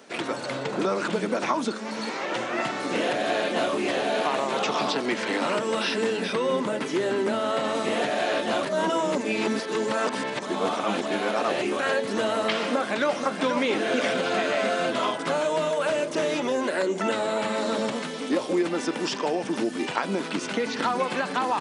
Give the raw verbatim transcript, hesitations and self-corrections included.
لا رقم بعد حوزك شو خمسة مية فيها أروح للحومة ديالنا ظلومي مستوى مخلوق مخدومين قهوة وأتاي من عندنا يا خويا ما نسبوش قهوة في الغوبي عندنا الكيس كاش قهوة بلا قهوة